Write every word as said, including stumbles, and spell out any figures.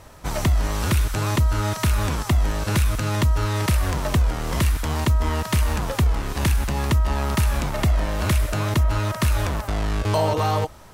All I